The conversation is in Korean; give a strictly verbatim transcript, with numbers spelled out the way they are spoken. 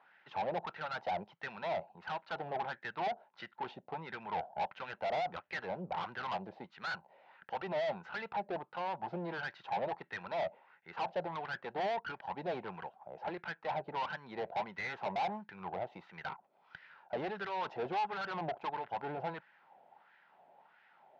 정해놓고 태어나지 않기 때문에 사업자 등록을 할 때도 짓고 싶은 이름으로 업종에 따라 몇 개든 마음대로 만들 수 있지만 법인은 설립할 때부터 무슨 일을 할지 정해놓기 때문에 사업자 등록을 할 때도 그 법인의 이름으로 설립할 때 하기로 한 일의 범위 내에서만 등록을 할 수 있습니다. 예를 들어 제조업을 하려는 목적으로 법인을 설립